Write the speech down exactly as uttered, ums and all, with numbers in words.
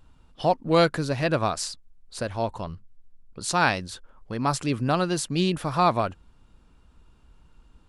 "Hot work is ahead of us," said Hakon. "Besides, we must leave none of this mead for Havard."